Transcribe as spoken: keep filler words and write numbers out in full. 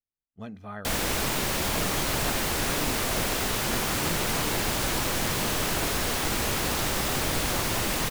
went viral.